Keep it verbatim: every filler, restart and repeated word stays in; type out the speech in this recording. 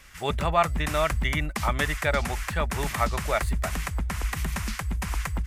ବୁଧବାର ଦିନ ଡିନ୍ ଆମେରିକାର ମୁଖ୍ୟ ଭୂଭାଗକୁ ଆସିପାରେ ।